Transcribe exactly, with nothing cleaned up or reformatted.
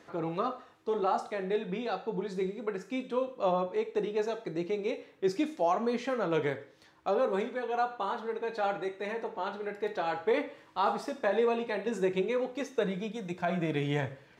करूंगा तो last candle भी आपको बुलिश दिखेगी, बट इसकी जो एक तरीके से आप देखेंगे इसकी फॉर्मेशन अलग है। अगर वहीं पे अगर आप पांच मिनट का चार्ट देखते हैं तो पांच मिनट के चार्ट पे आप इससे पहले वाली कैंडल्स देखेंगे वो किस तरीके की दिखाई दे रही है।